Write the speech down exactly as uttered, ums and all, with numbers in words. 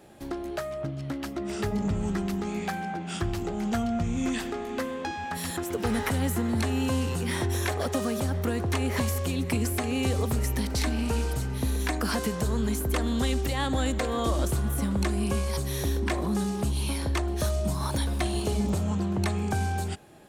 З тобою на край землі, готова я пройти, хай скільки сил вистачить. Кохати до нестями, прямо й до сонця ми.